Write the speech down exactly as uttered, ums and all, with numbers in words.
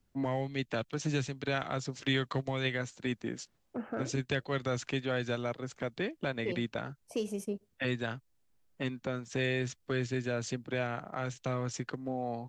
como a vomitar, pues ella siempre ha, ha sufrido como de gastritis. No Ajá. sé si te acuerdas que yo a ella la rescaté, la Sí, negrita, sí, sí, sí. ella. Entonces, pues ella siempre ha, ha estado así como